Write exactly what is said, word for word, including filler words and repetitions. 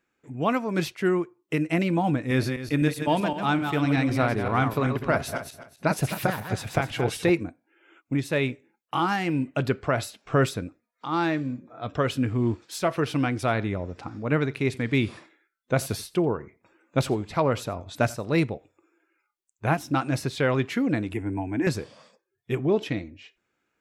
One of them is true in any moment. Is in this moment, I'm feeling anxiety or I'm feeling depressed. That's a fact. That's a factual statement. When you say, I'm a depressed person, I'm a person who suffers from anxiety all the time, whatever the case may be, that's the story. That's what we tell ourselves. That's the label. That's not necessarily true in any given moment, is it? It will change.